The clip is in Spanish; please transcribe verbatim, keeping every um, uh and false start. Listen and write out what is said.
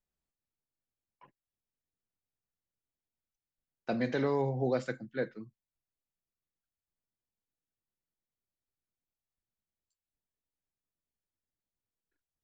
¿También te lo jugaste completo?